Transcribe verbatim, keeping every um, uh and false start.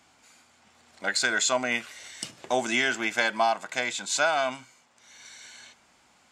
Like I said, there's so many, over the years we've had modifications. Some